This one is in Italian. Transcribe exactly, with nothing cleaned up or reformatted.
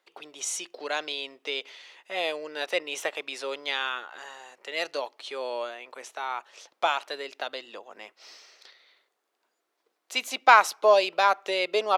quindi sicuramente è un tennista che bisogna eh, tenere d'occhio in questa parte del tabellone. Tsitsipas poi batte Benoit